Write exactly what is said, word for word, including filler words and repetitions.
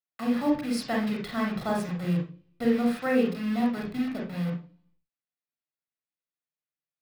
I hope you spend your time pleasantly, but I'm afraid you never think of me.